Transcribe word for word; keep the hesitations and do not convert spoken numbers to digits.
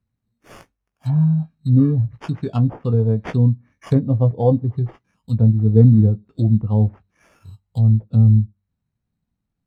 Ah, ne, habe ich zu viel Angst vor der Reaktion. Ich noch was Ordentliches und dann diese Wellen wieder obendrauf. Und, ähm